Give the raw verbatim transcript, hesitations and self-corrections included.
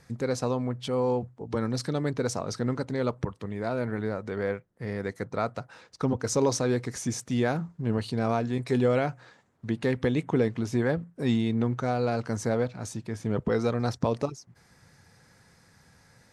interesado mucho, bueno, no es que no me ha interesado, es que nunca he tenido la oportunidad en realidad de ver eh, de qué trata. Es como que solo sabía que existía, me imaginaba a alguien que llora, vi que hay película inclusive y nunca la alcancé a ver, así que si me puedes dar unas pautas.